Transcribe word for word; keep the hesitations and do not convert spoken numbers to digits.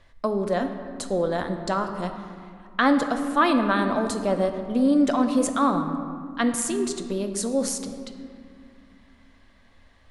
older, taller, and darker, and a finer man altogether, leaned on his arm and seemed to be exhausted.